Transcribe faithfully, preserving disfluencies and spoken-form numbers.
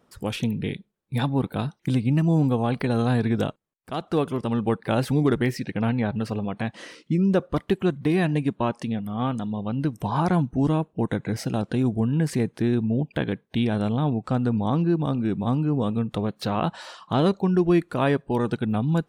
Washing டே ஞாபகம் இருக்கா? இல்லை இன்னமும் உங்கள் வாழ்க்கையில் அதெல்லாம் இருக்குதா? காத்து வாக்கில் தமிழ் பாட்காஸ்ட் உங்கள் கூட பேசிகிட்டு இருக்கேனான்னு யாருன்னு சொல்ல மாட்டேன். இந்த பர்டிகுலர் டே அன்னைக்கு பார்த்தீங்கன்னா நம்ம வந்து வாரம் பூரா போட்ட ட்ரெஸ் எல்லாத்தையும் ஒன்று சேர்த்து மூட்டை கட்டி அதெல்லாம் உட்காந்து மாங்கு மாங்கு மாங்கு மாங்குன்னு துவைச்சா அதை கொண்டு போய் காய போகிறதுக்கு நம்ம